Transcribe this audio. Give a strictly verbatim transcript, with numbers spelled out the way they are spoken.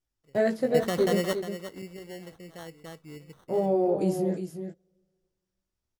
Evet evet Mesela Karagöz, gelin. Karagöz İzmir bombasını takip ediyor. Oo İzmir İzmir.